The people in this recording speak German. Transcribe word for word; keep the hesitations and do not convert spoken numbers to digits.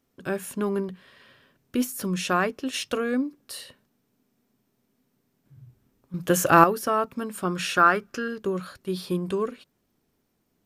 Öffnungen bis zum Scheitel strömt und das Ausatmen vom Scheitel durch dich hindurch